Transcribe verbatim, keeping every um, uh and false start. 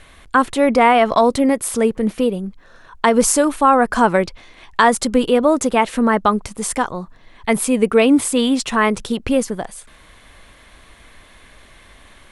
After a day of alternate sleep and feeding, I was so far recovered as to be able to get from my bunk to the scuttle and see the green seas trying to keep pace with us.